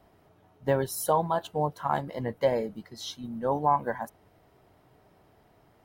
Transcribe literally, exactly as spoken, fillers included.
There is so much more time in a day because she no longer has